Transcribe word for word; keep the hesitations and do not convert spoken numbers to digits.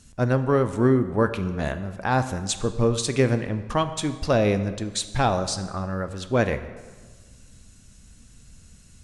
A number of rude working men of Athens proposed to give an impromptu play in the Duke's palace in honor of his wedding.